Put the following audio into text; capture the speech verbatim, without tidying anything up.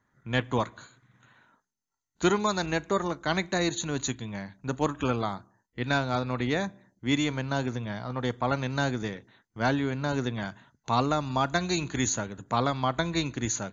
Network. திரும்ப அந்த நெட்வொர்க்கில் கனெக்ட் ஆயிடுச்சுன்னு வச்சுக்கோங்க. இந்த பொருட்கள் எல்லாம் என்ன ஆகுது, அதனுடைய வீரியம் என்ன ஆகுதுங்க, அதனுடைய பலன் என்ன ஆகுது, வேல்யூ என்ன ஆகுதுங்க, பல மடங்கு இன்க்ரீஸ் ஆகுது, பல மடங்கு இன்க்ரீஸ் ஆகுது.